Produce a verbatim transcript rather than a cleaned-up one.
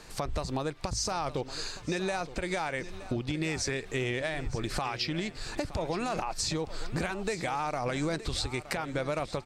fantasma del passato. Nelle altre gare Udinese e Empoli facili, e poi con la Lazio grande gara, la Juventus che cambia peraltro